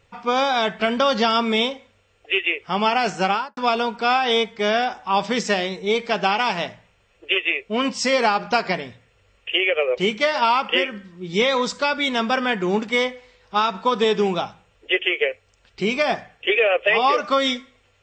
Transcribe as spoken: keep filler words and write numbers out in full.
टंडो जाम में जी जी हमारा ज़राअत वालों का एक ऑफिस है, एक अदारा है जी जी, उनसे राब्ता करें। ठीक है दादा, ठीक है। आप फिर ये उसका भी नंबर मैं ढूंढ के आपको दे दूंगा जी। ठीक है ठीक है ठीक है। और कोई